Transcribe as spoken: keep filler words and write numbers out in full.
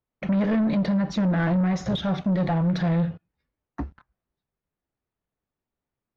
mehreren internationalen Meisterschaften der Damen teil.